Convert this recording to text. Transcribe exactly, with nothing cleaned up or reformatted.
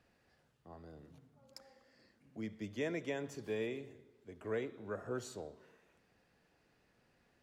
Amen. We begin again today the great rehearsal.